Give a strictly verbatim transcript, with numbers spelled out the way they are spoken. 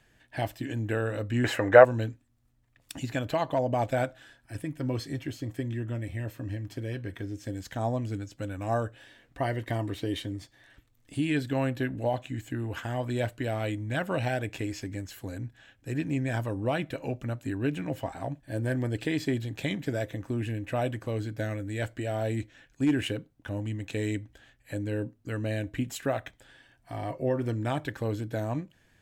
have to endure abuse from government. He's going to talk all about that. I think the most interesting thing you're going to hear from him today, because it's in his columns and it's been in our private conversations, he is going to walk you through how the F B I never had a case against Flynn. They didn't even have a right to open up the original file. And then when the case agent came to that conclusion and tried to close it down, and the F B I leadership, Comey, McCabe, and their, their man Pete Strzok, uh, ordered them not to close it down,